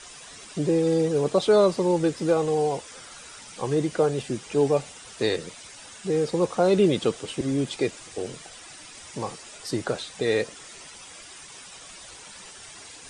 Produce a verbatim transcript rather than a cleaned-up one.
で、私はその別であの、アメリカに出張があって、で、その帰りにちょっと周遊チケットを、まあ、追加して、